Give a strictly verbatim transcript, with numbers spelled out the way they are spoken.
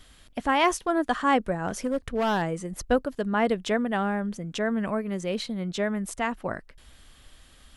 If I asked one of the highbrows, he looked wise and spoke of the might of German arms and German organization and German staff work.